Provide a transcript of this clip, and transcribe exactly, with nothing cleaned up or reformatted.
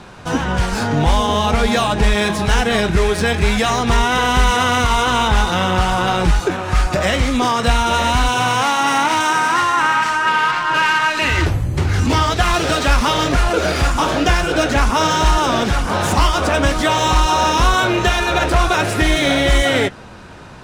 ما رو یادت نره روز قیامت ای مادر. مادر دو جهان آن در دو جهان فاطمه جان دل به تو بستی.